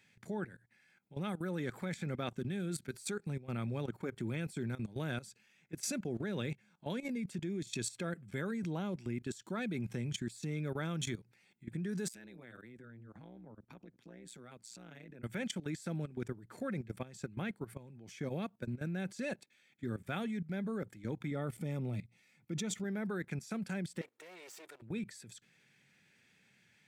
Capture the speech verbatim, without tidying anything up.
Porter. Well, not really a question about the news, but certainly one I'm well equipped to answer nonetheless. It's simple, really. All you need to do is just start very loudly describing things you're seeing around you. You can do this anywhere, either in your home or a public place or outside, and eventually someone with a recording device and microphone will show up, and then that's it. You're a valued member of the O P R family. But just remember, it can sometimes take days, even weeks of